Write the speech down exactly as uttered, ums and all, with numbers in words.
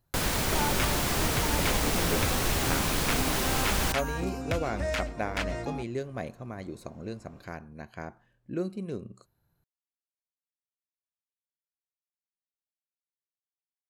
คราวนี้ระหว่างสัปดาห์เนี่ยก็มีเรื่องใหม่เข้ามาอยู่สองเรื่องสำคัญนะครับเรื่องที่หนึ่ง